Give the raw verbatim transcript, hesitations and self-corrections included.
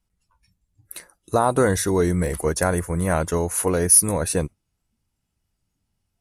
拉顿是位于美国加利福尼亚州弗雷斯诺县的一个非建制地区。